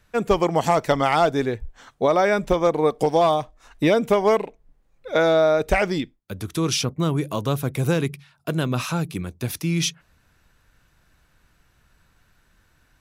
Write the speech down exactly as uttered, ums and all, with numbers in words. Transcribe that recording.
ينتظر محاكمة عادلة ولا ينتظر قضاة، ينتظر آه تعذيب. الدكتور الشطناوي أضاف كذلك أن محاكم التفتيش